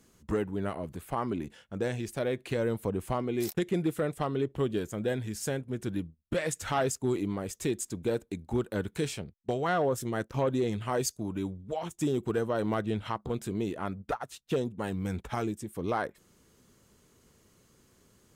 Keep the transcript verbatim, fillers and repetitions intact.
breadwinner of the family. And then he started caring for the family, taking different family projects, and then he sent me to the best high school in my state to get a good education. But while I was in my third year in high school, the worst thing you could ever imagine happened to me, and that changed my mentality for life.